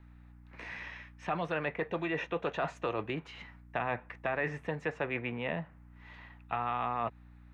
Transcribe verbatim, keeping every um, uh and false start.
Samozrejme, keď to budeš toto často robiť, tak tá rezistencia sa vyvinie a